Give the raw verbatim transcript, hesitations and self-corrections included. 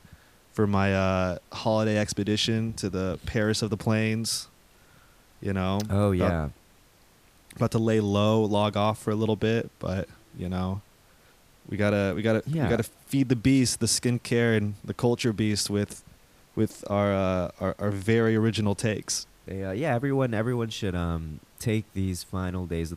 for my uh, holiday expedition to the Paris of the Plains. You know. Oh yeah. About, about to lay low, log off for a little bit, but you know, we gotta we gotta yeah. we gotta feed the beast, the skincare and the culture beast with with our uh, our, our very original takes. They, uh, yeah, everyone everyone should um take these final days of